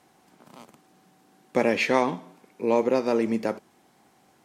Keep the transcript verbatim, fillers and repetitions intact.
Per això, l'obra delimita